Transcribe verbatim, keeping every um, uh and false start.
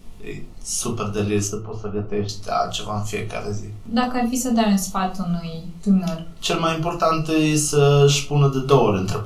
e super de list să poți să gătești altceva în fiecare zi. Dacă ar fi să dai un sfat unui tânăr? Cel mai important e să-și pună de două ori întrebări.